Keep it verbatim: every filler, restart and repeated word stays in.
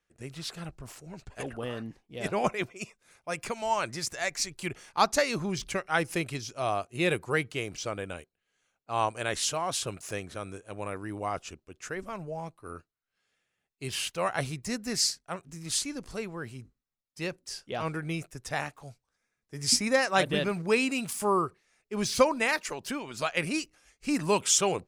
They just got to perform better. A win, yeah. You know what I mean? Like, come on, just execute. I'll tell you who's tur- I think is uh, he had a great game Sunday night. Um, and I saw some things on the when I rewatched it. But Trayvon Walker is start. He did this. I don't, did you see the play where he dipped yeah. underneath the tackle? Did you see that? Like, we've been waiting for – it was so natural, too. It was like, and he he looked so